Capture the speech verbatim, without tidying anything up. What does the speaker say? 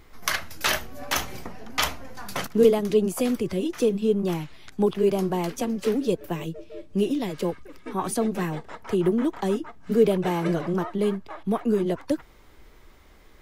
Người làng rình xem thì thấy trên hiên nhà một người đàn bà chăm chú dệt vải, nghĩ là trộm. Họ xông vào thì đúng lúc ấy người đàn bà ngẩng mặt lên, mọi người lập tức